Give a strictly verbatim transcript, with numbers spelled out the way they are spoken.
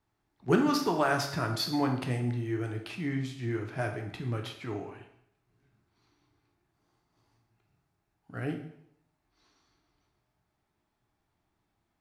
When was the last time someone came to you and accused you of having too much joy? Right?